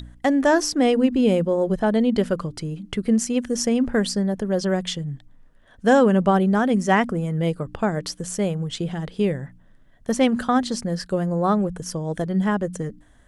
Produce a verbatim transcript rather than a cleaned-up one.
And thus may we be able, without any difficulty, to conceive the same person at the resurrection, though in a body not exactly in make or parts the same which he had here, the same consciousness going along with the soul that inhabits it,